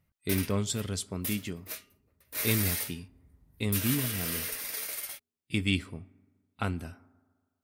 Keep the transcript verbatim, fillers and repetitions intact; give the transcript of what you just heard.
Entonces respondí yo: heme aquí, envíame a mí. Y dijo: anda.